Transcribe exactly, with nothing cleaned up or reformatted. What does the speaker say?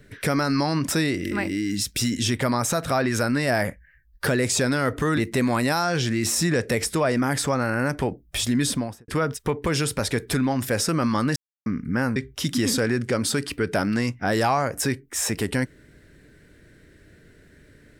comment de monde, tu sais. Ouais. Puis j'ai commencé à travers les années à collectionner un peu les témoignages, les si, le texto IMAX, soit nanana, pour, puis je l'ai mis sur mon site web. Pas, pas juste parce que tout le monde fait ça, mais à un moment donné, man, qui qui est solide comme ça, qui peut t'amener ailleurs, tu sais, c'est quelqu'un